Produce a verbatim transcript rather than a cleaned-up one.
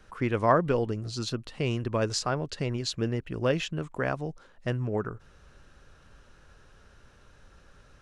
Concrete of our buildings is obtained by the simultaneous manipulation of gravel and mortar.